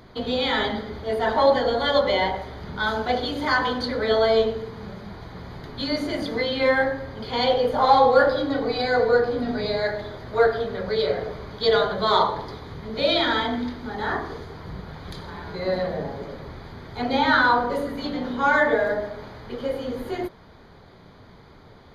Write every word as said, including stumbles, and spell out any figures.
Again, is I hold it a little bit, um, but he's having to really use his rear, okay? It's all working the rear, working the rear, working the rear. Get on the ball. And then, come on up. Good. And now, this is even harder because he sits